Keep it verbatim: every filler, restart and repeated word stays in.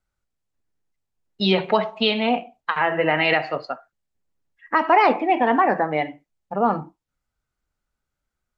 Y después tiene al de la Negra Sosa. Ah, pará, y tiene Calamaro también. Perdón.